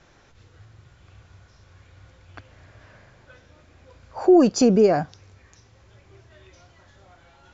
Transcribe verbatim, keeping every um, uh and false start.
хуй тебе